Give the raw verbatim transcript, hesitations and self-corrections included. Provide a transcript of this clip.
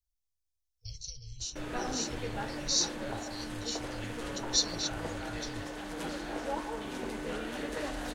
莱克雷是西部法语区的一个中小型的城镇。